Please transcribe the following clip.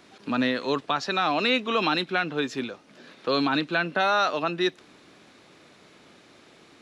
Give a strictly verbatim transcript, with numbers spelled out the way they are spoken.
মানে ওর পাশে না অনেকগুলো মানি প্লান্ট হয়েছিল, তো ওই মানি প্লান্টটা ওখান দিয়ে